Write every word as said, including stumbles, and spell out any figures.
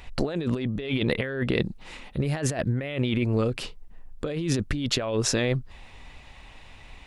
splendidly big and arrogant, and he has that man-eating look, but he's a peach all the same.